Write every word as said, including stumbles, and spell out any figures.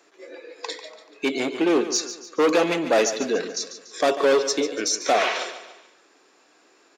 It includes programming by students, faculty and staff.